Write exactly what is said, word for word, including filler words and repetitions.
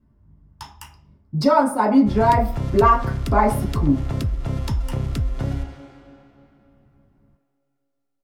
John sabi drive black bicycle.